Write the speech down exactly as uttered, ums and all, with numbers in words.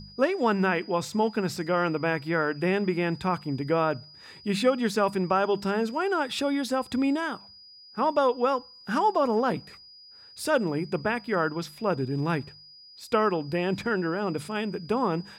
Late one night, while smoking a cigar in the backyard, Dan began talking to God. You showed yourself in Bible times. Why not show yourself to me now? How about, well, how about a light? Suddenly, the backyard was flooded in light. Startled, Dan turned around to find that Dawn